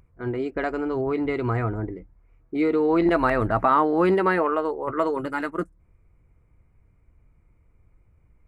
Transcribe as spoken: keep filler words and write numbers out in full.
ഉണ്ട്. ഈ കിടക്കുന്നത് ഓയിലിൻ്റെ ഒരു മയമാണ്, കണ്ടില്ലേ? ഈ ഒരു ഓയിലിൻ്റെ മയമുണ്ട്. അപ്പോൾ ആ ഓയിലിൻ്റെ മയം ഉള്ളത് ഉള്ളത് കൊണ്ട് നല്ല വൃത്തി